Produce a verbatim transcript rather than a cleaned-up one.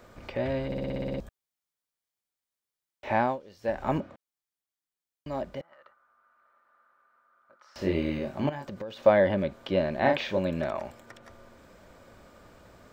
Okay. How is that? I'm not dead. Let's see. I'm gonna have to burst fire him again. Actually, no.